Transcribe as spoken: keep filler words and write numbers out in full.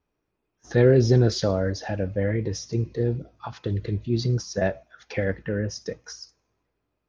Therizinosaurs had a very distinctive, often confusing set of characteristics.